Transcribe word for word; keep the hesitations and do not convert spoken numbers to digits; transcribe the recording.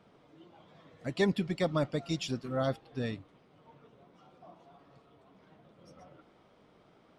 I came to pick up my package that arrived today.